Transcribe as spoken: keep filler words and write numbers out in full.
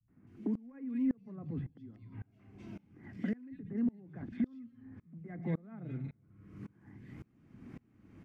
Uruguay unido por la oposición. Realmente tenemos vocación de acordar